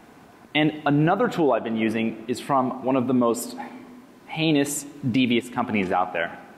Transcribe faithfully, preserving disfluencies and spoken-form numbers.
And another tool I've been using is from one of the most heinous, devious companies out there.